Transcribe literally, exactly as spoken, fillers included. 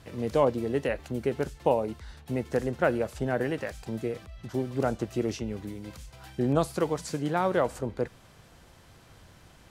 metodiche, le tecniche, per poi metterle in pratica, affinare le tecniche durante il tirocinio clinico. Il nostro corso di laurea offre un percorso